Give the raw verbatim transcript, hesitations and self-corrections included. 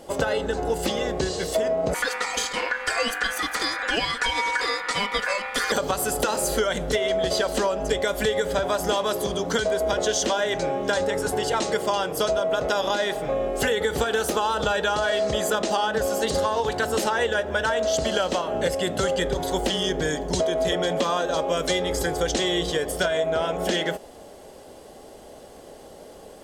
Auf deinem Profilbild befinden. Digga, was ist das für ein dämlicher Front? Digga, Pflegefall, was laberst du? Du könntest Patsche schreiben. Dein Text ist nicht abgefahren, sondern blatter Reifen. Pflegefall, das war leider ein mieser Part. Es ist nicht traurig, dass das Highlight mein Einspieler war. Es geht durchgehend ums Profilbild, gute Themenwahl, aber wenigstens verstehe ich jetzt deinen Namen, Pflegefall.